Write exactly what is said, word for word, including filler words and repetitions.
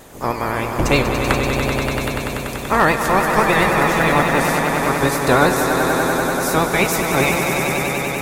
Alright, tape. Alright, so let's plug it in and I'll show you what this, what this does. So basically,